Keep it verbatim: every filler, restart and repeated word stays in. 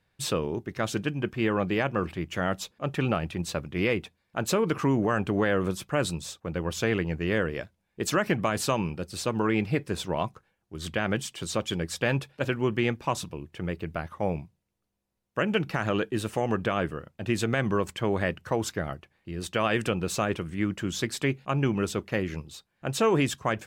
So, because it didn't appear on the Admiralty charts until nineteen seventy-eight, and so the crew weren't aware of its presence when they were sailing in the area. It's reckoned by some that the submarine hit this rock, was damaged to such an extent that it would be impossible to make it back home. Brendan Cahill is a former diver, and he's a member of Towhead Coast Guard. He has dived on the site of U two sixty on numerous occasions, and so he's quite